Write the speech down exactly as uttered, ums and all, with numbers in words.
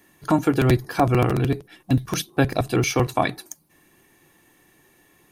Confederate cavalry and pushed back after a short fight.